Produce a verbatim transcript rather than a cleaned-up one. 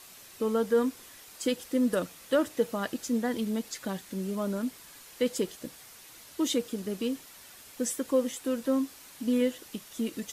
Doladım, çektim dört. Dört defa içinden ilmek çıkarttım yuvanın ve çektim. Bu şekilde bir fıstık oluşturdum. bir, iki, üç,